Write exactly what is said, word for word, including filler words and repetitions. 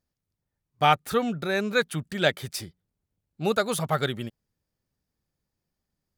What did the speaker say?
Bathroom ଡ୍ରେନ୍‌ରେ ଚୁଟି ଲାଖିଛି । ମୁଁ ତା'କୁ ସଫା କରିବିନି ।